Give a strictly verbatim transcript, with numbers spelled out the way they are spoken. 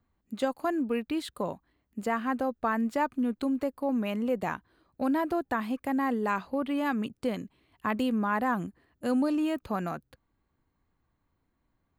ᱡᱚᱠᱷᱚᱱ ᱵᱨᱤᱴᱤᱥ ᱠᱚ ᱡᱟᱦᱟᱸ ᱫᱚ ᱯᱟᱧᱡᱟᱵᱽ ᱧᱩᱛᱩᱢ ᱛᱮᱠᱚ ᱢᱮᱱᱞᱮᱫᱟ, ᱚᱱᱟ ᱫᱚ ᱛᱟᱦᱮᱸᱠᱟᱱᱟ ᱞᱟᱦᱳᱨ ᱨᱮᱭᱟᱜ ᱢᱤᱫᱴᱟᱝ ᱟᱹᱰᱤ ᱢᱟᱨᱟᱝ ᱟᱹᱢᱟᱹᱞᱤᱭᱟᱹ ᱛᱷᱚᱱᱚᱛ ᱾